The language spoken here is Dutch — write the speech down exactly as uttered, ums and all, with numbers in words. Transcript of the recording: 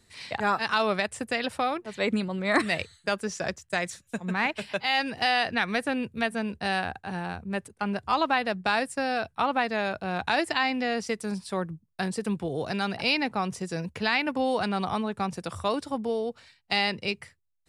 Ja. Ja. Een ouderwetse telefoon. Dat weet niemand meer. Nee, dat is uit de tijd van mij. En uh, nou, met een, met een, uh, uh, met aan de allebei de buiten, allebei de uh, uiteinden zit een soort, uh, zit een bol. En aan de ene kant zit een kleine bol en aan de andere kant zit een grotere bol. En ik